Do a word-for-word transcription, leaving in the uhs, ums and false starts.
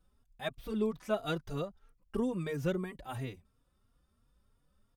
ॲब्सोलूटचा अर्थ true measurement आहे.